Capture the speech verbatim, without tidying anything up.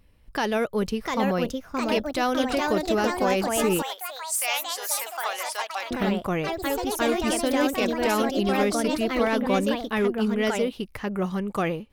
কালৰ অধিক সময় কেপটাউনতে কটোৱা কয়েৎজেই ছেণ্ট জোচেফ কলেজত অধ্যয়ন কৰে আৰু পিছলৈ কেপটাউন ইউনিভাৰ্চিটিৰ পৰা গণিত আৰু ইংৰাজীৰ শিক্ষা গ্ৰহণ কৰে।